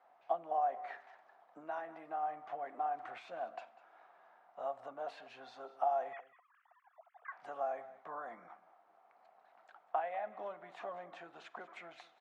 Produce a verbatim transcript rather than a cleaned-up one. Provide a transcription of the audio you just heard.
unlike ninety-nine point nine percent of the messages that I that I bring. I am going to be turning to the scriptures